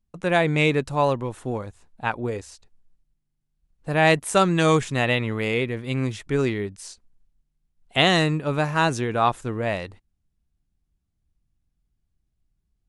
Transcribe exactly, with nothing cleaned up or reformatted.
that I made a tolerable fourth at whist, that I had some notion at any rate of English billiards, and of a hazard off the red.